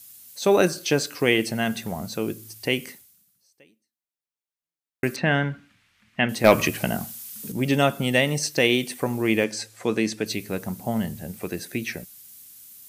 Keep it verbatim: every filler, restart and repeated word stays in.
So let's just create an empty one. So it take state, return empty object for now. We do not need any state from Redux for this particular component and for this feature.